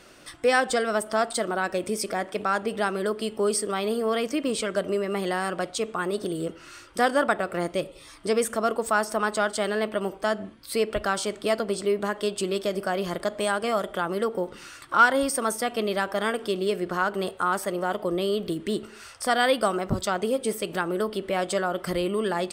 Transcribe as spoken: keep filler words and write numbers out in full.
पेय जल व्यवस्था चरमरा गई थी। शिकायत के बाद भी ग्रामीणों की कोई सुनवाई नहीं हो रही थी। भीषण गर्मी में महिलाएं और बच्चे पानी के लिए दर दर भटक रहे थे। जब इस खबर को फास्ट समाचार चैनल ने प्रमुखता से प्रकाशित किया तो बिजली विभाग के जिले के अधिकारी हरकत में आ गए और ग्रामीणों को आ रही समस्या के निराकरण के लिए विभाग ने आज शनिवार को नई डीपी सरारी गाँव में पहुँचा दी है, जिससे ग्रामीणों की पेयजल और घरेलू लाइट